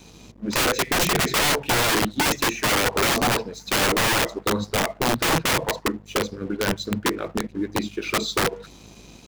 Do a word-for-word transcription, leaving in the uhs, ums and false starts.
За текущих сроки есть еще возможность ворваться в Донстав контента, поскольку сейчас мы наблюдаем эс энд пи на отметке две тысячи шестьсот.